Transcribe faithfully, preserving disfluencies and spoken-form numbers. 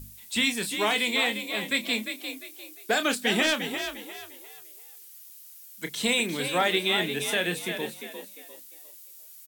Jesus, Jesus riding, riding in and thinking, thinking, thinking, that must be that him. Must be him. The king, the king was riding was in riding to set his people free.